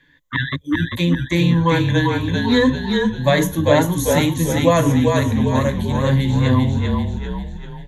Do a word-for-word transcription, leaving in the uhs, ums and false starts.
Quem tem uma graninha vai estudar no centro de Guarulhos, né, que mora aqui na região